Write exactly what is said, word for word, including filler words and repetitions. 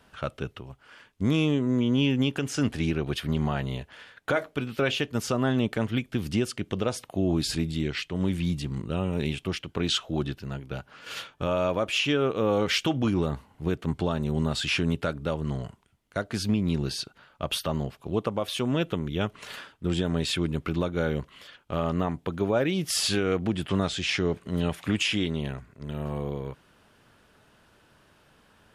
от этого, не, не, не концентрировать внимание. Как предотвращать национальные конфликты в детской, подростковой среде, что мы видим, да, и то, что происходит иногда. А, вообще, что было в этом плане у нас еще не так давно? Как изменилась обстановка? Вот обо всем этом я, друзья мои, сегодня предлагаю а, нам поговорить. Будет у нас еще включение... А,